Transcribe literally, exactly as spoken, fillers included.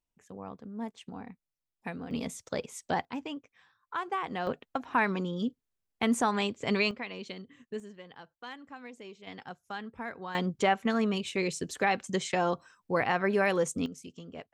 makes the world a much more harmonious place. But I think on that note of harmony and soulmates and reincarnation, this has been a fun conversation, a fun part one. Definitely make sure you're subscribed to the show wherever you are listening so you can get